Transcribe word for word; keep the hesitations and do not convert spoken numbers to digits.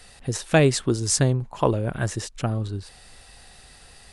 His face was the same colour as his trousers.